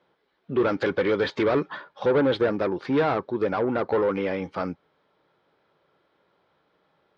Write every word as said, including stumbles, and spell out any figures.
Durante el periodo estival, jóvenes de Andalucía acuden a una colonia infantil